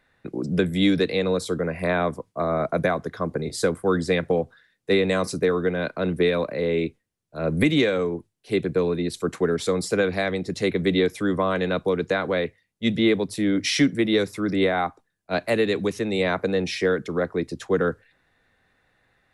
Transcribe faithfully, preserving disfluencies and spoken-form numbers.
the view that analysts are going to have uh, about the company. So, for example, they announced that they were going to unveil a uh, video capabilities for Twitter. So instead of having to take a video through Vine and upload it that way, you'd be able to shoot video through the app, uh, edit it within the app, and then share it directly to Twitter.